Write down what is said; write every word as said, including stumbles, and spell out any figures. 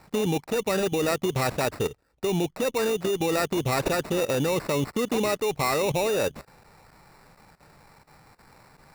ગુજરાતી મુખ્યપણે બોલાતી ભાષા છે. તો મુખ્યપણે જે બોલાતી ભાષા છે એનો સંસ્કૃતિમાં તો ફાળો હોય જ.